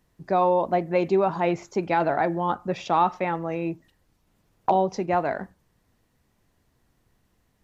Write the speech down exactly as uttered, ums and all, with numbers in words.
go, like they do a heist together. I want the Shaw family all together.